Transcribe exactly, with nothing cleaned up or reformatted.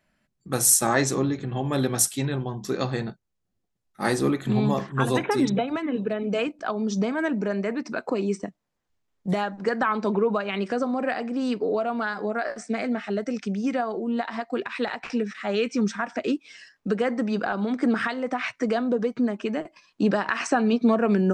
بس عايز اقول لك ان هم اللي ماسكين المنطقة هنا. عايز اقول لك ان هم مم. على فكرة مش مغطين. دايما البراندات او مش دايما البراندات بتبقى كويسة. ده بجد عن تجربة، يعني كذا مرة أجري ورا ما ورا أسماء المحلات الكبيرة وأقول لا هاكل أحلى أكل في حياتي ومش عارفة إيه. بجد بيبقى ممكن محل تحت جنب بيتنا كده يبقى أحسن مية مرة منه.